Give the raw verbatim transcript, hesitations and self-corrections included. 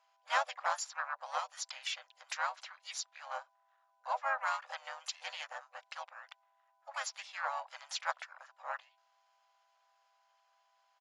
Now they crossed the river below the station and drove through East Beulah, over a road unknown to any of them but Gilbert, who was the hero and instructor of the party.